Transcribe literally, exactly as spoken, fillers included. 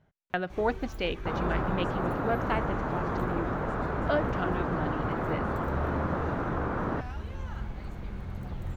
Now, the fourth mistake that you might be making with your website that's costing you a ton of money is this.